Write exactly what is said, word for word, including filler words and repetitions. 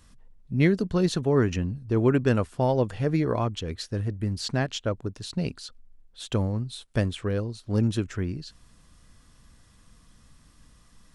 Near the place of origin, there would have been a fall of heavier objects that had been snatched up with the snakes: stones, fence rails, limbs of trees.